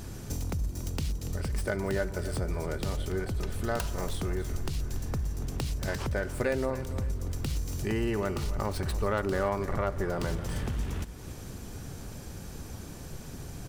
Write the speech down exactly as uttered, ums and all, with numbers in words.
Parece que están muy altas esas nubes. Vamos a subir estos flaps, vamos a subir. Aquí está el freno. Y bueno, vamos a explorar León rápidamente.